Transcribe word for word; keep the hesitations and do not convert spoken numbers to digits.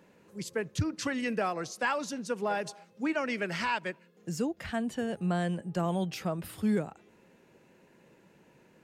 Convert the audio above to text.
We spent two trillion dollars, thousands of lives. We don't even have it. So kannte man Donald Trump früher.